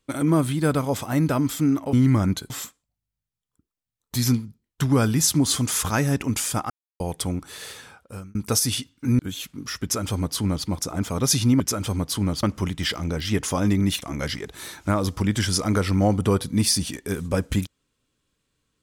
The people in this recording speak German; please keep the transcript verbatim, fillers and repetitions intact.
immer wieder darauf eindampfen, auf niemand, auf diesen Dualismus von Freiheit und Verantwortung, dass sich, ich spitze einfach mal zu, das macht es einfacher, dass sich niemand einfach mal zu, dass man politisch engagiert, vor allen Dingen nicht engagiert. Also politisches Engagement bedeutet nicht, sich bei P